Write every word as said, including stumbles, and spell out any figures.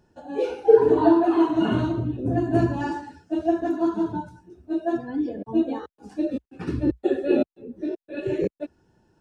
完整同讲。